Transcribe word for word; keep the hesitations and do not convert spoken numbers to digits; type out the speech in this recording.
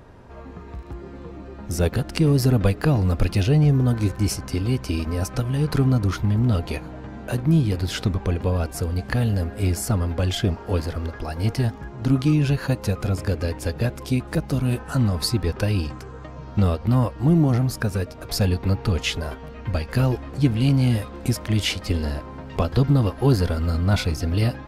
Загадки озера Байкал на протяжении многих десятилетий не оставляют равнодушными многих. Одни едут, чтобы полюбоваться уникальным и самым большим озером на планете, другие же хотят разгадать загадки, которые оно в себе таит. Но одно мы можем сказать абсолютно точно. Байкал – явление исключительное. Подобного озера на нашей Земле